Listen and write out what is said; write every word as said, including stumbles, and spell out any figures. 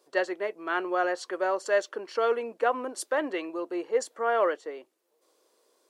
Designate Manuel Esquivel says controlling government spending will be his priority.